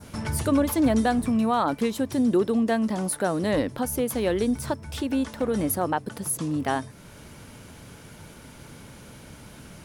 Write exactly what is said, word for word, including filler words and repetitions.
스콧 모리슨 연방 총리와 빌 쇼튼 노동당 당수가 오늘 퍼스에서 열린 첫 티비 토론에서 맞붙었습니다.